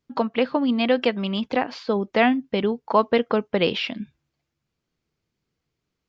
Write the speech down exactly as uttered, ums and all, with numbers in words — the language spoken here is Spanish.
complejo minero que administra Southern Peru Copper Corporation.